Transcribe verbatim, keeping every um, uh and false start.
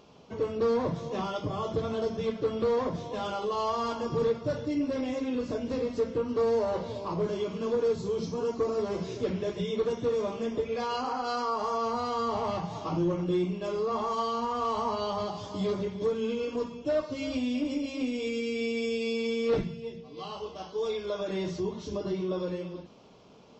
ഞാൻ പ്രാർത്ഥന നടത്തിയിട്ടുണ്ടോ, ഞാൻ അല്ലാഹുവിന്റെ പൊരുത്തത്തിന്റെ മേലിൽ സഞ്ചരിച്ചിട്ടുണ്ടോ, അവിടെയും ഒരു സൂക്ഷ്മതക്കുറവ് എന്റെ ജീവിതത്തിൽ വന്നിട്ടില്ല. അതുകൊണ്ട് ഇന്നല്ലാഹ യുഹിബ്ബുൽ മുത്തഖീൻ, അല്ലാഹു തഖ്വയുള്ളവരെ, സൂക്ഷ്മതയുള്ളവരെ